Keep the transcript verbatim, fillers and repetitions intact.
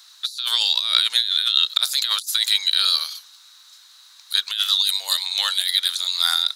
several, uh, I mean, I think I was thinking, uh, admittedly more more negative than that.